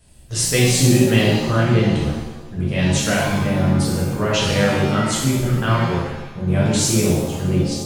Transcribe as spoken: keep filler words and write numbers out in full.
The spacesuited man climbed into it and began strapping down so that the rush of air would not sweep him outward when the other seal was released.